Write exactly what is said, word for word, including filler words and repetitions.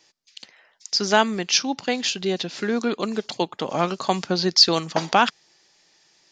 Zusammen mit Schubring studierte Flügel ungedruckte Orgelkompositionen von Bach.